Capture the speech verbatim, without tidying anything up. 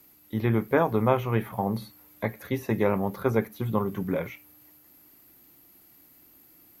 Il est le père de Marjorie Frantz, actrice également très active dans le doublage.